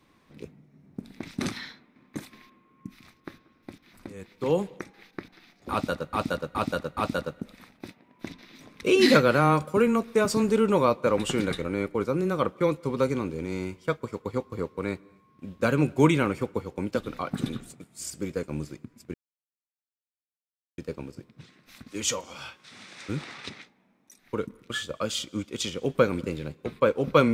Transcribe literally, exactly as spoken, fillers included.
えっと、あったあったあったあったあったあったあったあった。エイだから、これに乗って遊んでるのがあったら面白いんだけどね。これ残念ながらピョンと飛ぶだけなんだよね。ひゃっこひょっこひょっこひょっこね。誰もゴリラのひょっこひょっこ見たくない。あ、ちょっと滑りたいかむずい。滑りたいかむずい。よいしょ。んこれ、もしかしたら、あ、し、う、え、ちょちょ、おっぱいが見たいんじゃないおっぱい、おっぱい